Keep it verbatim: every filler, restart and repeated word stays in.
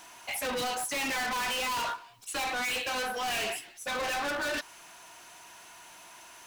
So we'll extend our body out, separate those legs. So whatever